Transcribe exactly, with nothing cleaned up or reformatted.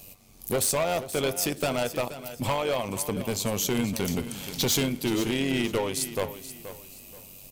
Jos sä ajattelet sitä näitä hajaannusta, miten se on syntynyt, se syntyy riidoista,